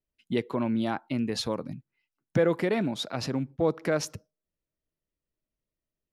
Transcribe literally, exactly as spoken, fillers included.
y economía en desorden. Pero queremos hacer un podcast